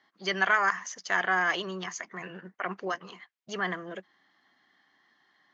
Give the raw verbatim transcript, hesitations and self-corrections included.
General lah secara ininya segmen perempuannya. Gimana menurut